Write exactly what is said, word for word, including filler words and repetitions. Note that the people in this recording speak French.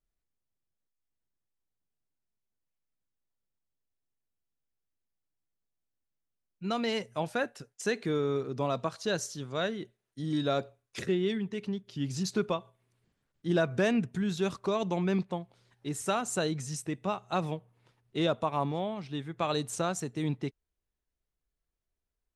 Non, mais en fait, tu sais que dans la partie à Steve Vai, il a créé une technique qui n'existe pas. Il a bend plusieurs cordes en même temps. Et ça, ça n'existait pas avant. Et apparemment, je l'ai vu parler de ça, c'était une technique.